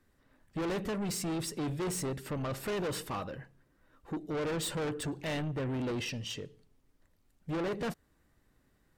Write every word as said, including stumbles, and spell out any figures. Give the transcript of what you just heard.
Violeta receives a visit from Alfredo's father, who orders her to end the relationship. Violeta